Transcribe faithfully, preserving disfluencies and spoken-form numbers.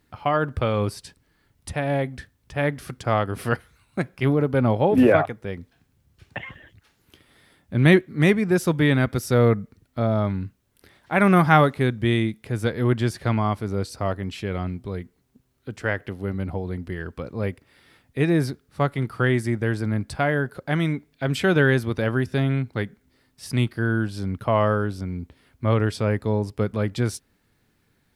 hard post, tagged, tagged photographer. Like it would have been a whole yeah. fucking thing. And maybe maybe this will be an episode. Um, I don't know how it could be because it would just come off as us talking shit on like attractive women holding beer, but like. It is fucking crazy. There's an entire... I mean, I'm sure there is with everything, like sneakers and cars and motorcycles, but like just